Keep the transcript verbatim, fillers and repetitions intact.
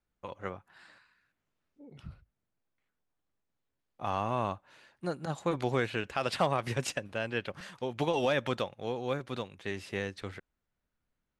哦，是吧？哦，那那会不会是他的唱法比较简单这种？我不过我也不懂，我我也不懂这些，就是。